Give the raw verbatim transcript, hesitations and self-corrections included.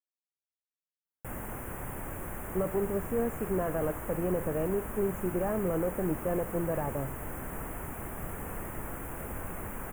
La puntuació assignada a l'expedient acadèmic coincidirà amb la nota mitjana ponderada.